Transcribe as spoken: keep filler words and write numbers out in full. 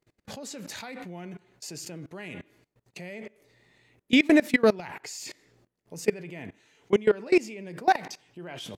impulsive type one system brain, okay? Even if you're relaxed, I'll say that again. When you're lazy and neglect your rational